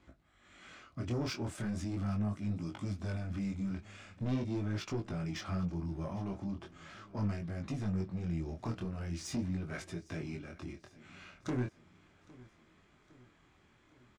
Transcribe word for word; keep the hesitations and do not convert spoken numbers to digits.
A gyors offenzívának indult küzdelem végül négy éves totális háborúba alakult, amelyben tizenöt millió katona és civil vesztette életét. Követ